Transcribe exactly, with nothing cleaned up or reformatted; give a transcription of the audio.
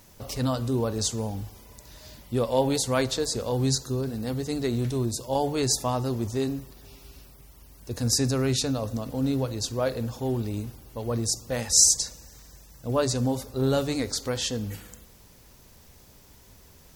cannot do what is wrong. You're always righteous, you're always good, and everything that you do is always, Father, within the consideration of not only what is right and holy, but what is best. And what is your most loving expression